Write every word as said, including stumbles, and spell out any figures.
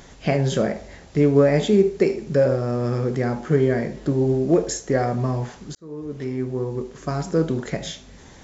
hands right, they will actually take the their prey right towards their mouth so they will faster to catch